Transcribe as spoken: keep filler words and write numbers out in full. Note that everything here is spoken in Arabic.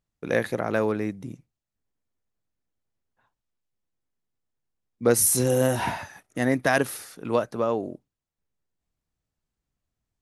في الاخر علاء ولي الدين. بس آه، يعني انت عارف الوقت بقى و...